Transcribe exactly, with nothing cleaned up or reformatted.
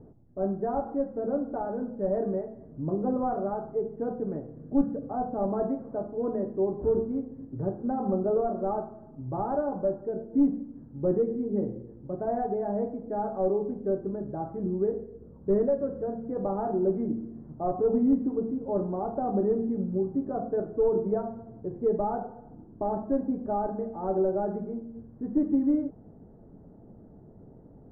पंजाब के तरन तारण शहर में मंगलवार रात एक चर्च में कुछ असामाजिक तत्वों ने तोड़फोड़ की। घटना मंगलवार रात बारह बजकर तीस बजे की है। बताया गया है कि चार आरोपी चर्च में दाखिल हुए। पहले तो चर्च के बाहर लगी प्रभु यीशु मसीह और माता मरियम की मूर्ति का सिर तोड़ दिया। इसके बाद पास्टर की कार में आग लगा दी गई। सीसीटीवी